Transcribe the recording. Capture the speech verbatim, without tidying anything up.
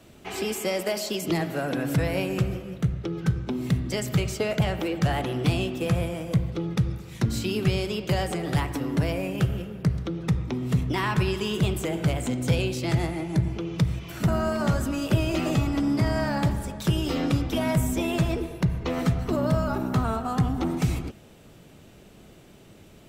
She says that she's never afraid. Just picture everybody naked. She really doesn't like to wait. Not really into hesitation. Pulls me in enough to keep me guessing. Oh, oh.